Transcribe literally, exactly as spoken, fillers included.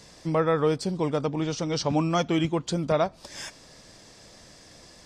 মেম্বাররা রয়েছেন, কলকাতা পুলিশের সঙ্গে সমন্বয় তৈরি করছেন তারা।